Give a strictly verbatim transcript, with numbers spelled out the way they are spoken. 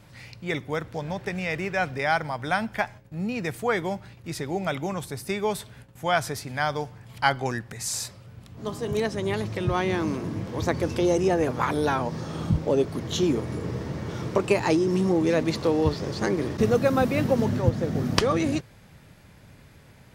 y el cuerpo no tenía heridas de arma blanca ni de fuego y según algunos testigos fue asesinado a golpes. No se mira señales que lo hayan, o sea, que, que haya herida de bala o, o de cuchillo, porque ahí mismo hubieras visto vos de sangre, sino que más bien como que se golpeó, viejito.